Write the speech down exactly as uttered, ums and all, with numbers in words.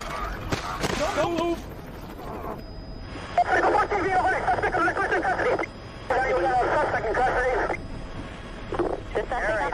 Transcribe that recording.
Don't move! Suspect in custody.